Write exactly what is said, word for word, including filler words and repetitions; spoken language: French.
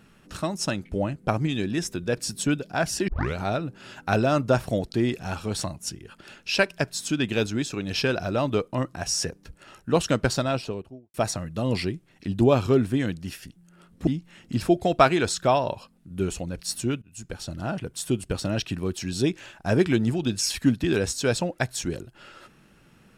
trente-cinq points parmi une liste d'aptitudes assez générales allant d'affronter à ressentir. Chaque aptitude est graduée sur une échelle allant de un à sept. Lorsqu'un personnage se retrouve face à un danger, il doit relever un défi. Puis, il faut comparer le score de son aptitude du personnage, l'aptitude du personnage qu'il va utiliser, avec le niveau de difficulté de la situation actuelle.